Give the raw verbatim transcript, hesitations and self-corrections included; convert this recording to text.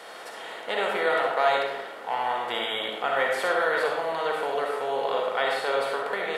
And over here on the right, on the unrated server, is a whole other folder full of I S Os for previous